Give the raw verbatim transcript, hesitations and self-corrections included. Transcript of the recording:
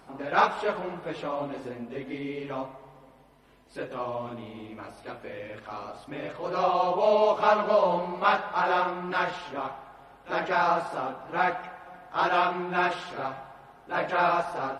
درفش خونفشان زندگی را ستانیم از کف خصم خدا و خلق امت. علم نشرح لک صدرک، علم نشرح لک صدرک.